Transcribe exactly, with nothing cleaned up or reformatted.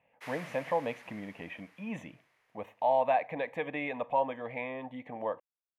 RingCentral makes communication easy. With all that connectivity in the palm of your hand, you can work